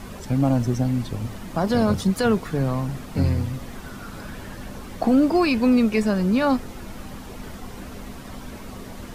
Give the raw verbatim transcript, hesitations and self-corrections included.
살만한 세상이죠. 맞아요. 네. 진짜로 그래요. 네. 음. 공구이공님께서는요.